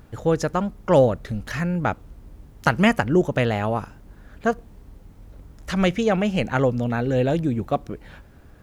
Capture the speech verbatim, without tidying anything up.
ควรจะต้องโกรธถึงขั้นแบบตัดแม่ตัดลูกกันไปแล้วอะแล้วทำไมพี่ยังไม่เห็นอารมณ์ตรงนั้นเลยแล้วอยู่ๆก็